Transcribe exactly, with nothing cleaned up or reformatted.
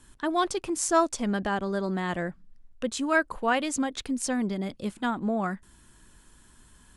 I want to consult him about a little matter, but you are quite as much concerned in it, if not more.